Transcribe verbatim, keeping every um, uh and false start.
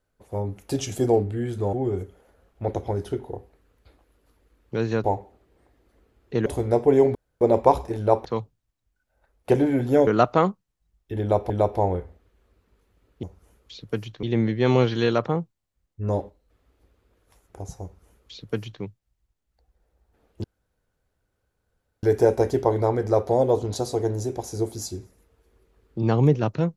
Enfin, tu sais, tu le fais dans le bus, dans l'eau, euh, au moins t'apprends des trucs, quoi. Vas-y, à Enfin, Et le entre Napoléon Bonaparte et le lapin. toi. Quel est le lien Le lapin? et les lapins? Les lapins, ouais. Il- Je sais pas du tout. Il aimait bien manger les lapins? Non, pas ça. Je sais pas du tout. Il a été attaqué par une armée de lapins lors d'une chasse organisée par ses officiers. Une armée de lapins?